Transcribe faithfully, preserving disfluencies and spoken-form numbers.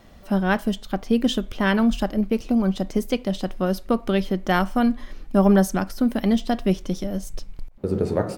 Referat für strategische Planung, Stadtentwicklung und Statistik der Stadt Wolfsburg berichtet davon, warum das Wachstum für eine Stadt wichtig ist. Also das Wachstum